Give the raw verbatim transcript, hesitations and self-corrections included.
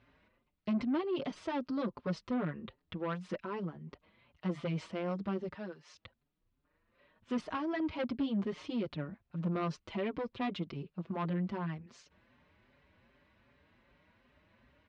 And many a sad look was turned towards the island as they sailed by the coast. This island had been the theater of the most terrible tragedy of modern times.